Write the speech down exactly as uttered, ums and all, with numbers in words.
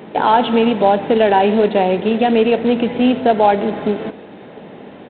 आज मेरी बॉस से लड़ाई हो जाएगी या मेरी अपने किसी सब ऑर्डिनेट